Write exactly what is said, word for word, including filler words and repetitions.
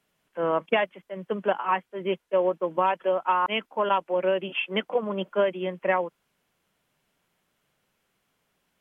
ceea ce se întâmplă astăzi este o dovadă a necolaborării și necomunicării între autorități.